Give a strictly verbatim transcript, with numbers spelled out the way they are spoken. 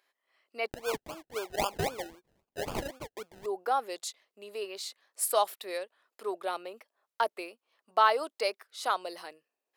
Networking ਪ੍ਰੋਗਰਾਮਾਂ ਲਈ ਪ੍ਰਸਿੱਧ ਉਦਯੋਗਾਂ ਵਿੱਚ ਨਿਵੇਸ਼, ਸਾਫਟਵੇਅਰ, ਪ੍ਰੋਗਰਾਮਿੰਗ ਅਤੇ ਬਾਇਓਟੈਕ ਸ਼ਾਮਲ ਹਨ।